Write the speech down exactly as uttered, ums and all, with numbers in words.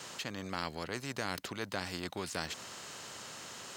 چنین مواردی در طول دهه گذشته